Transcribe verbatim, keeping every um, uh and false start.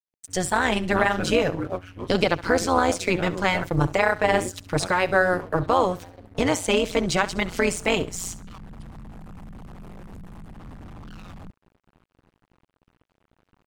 It's designed around you. You'll get a personalized treatment plan from a therapist, prescriber, or both in a safe and judgment-free space.